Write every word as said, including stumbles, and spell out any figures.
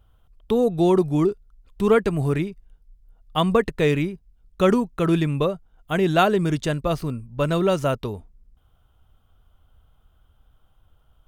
तो गोड गूळ, तुरट मोहरी, आंबट कैरी, कडू कडुलिंब आणि लाल मिरच्यांपासून बनवला जातो.